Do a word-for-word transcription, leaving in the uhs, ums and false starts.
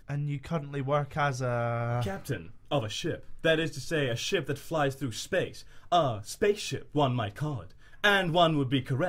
And you currently work as a... captain of a ship. That is to say, a ship that flies through space. A spaceship, one might call it. And one would be correct.